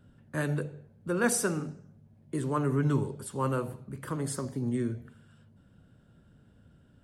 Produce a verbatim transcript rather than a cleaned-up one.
And the lesson is one of renewal. It's one of becoming something new.